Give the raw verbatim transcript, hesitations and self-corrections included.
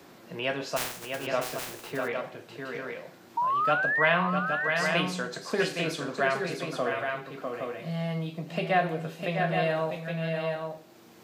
and the other side is the other conductive material. material. Uh, you got the brown, got the brown spacer. It's a clear spacer with a brown paper coating. And you can pick at it with a fingernail, fingernail.